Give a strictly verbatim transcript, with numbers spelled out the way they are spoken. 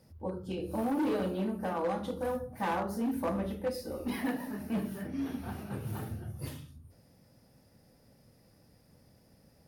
Porque um leonino caótico é o caos em forma de pessoa.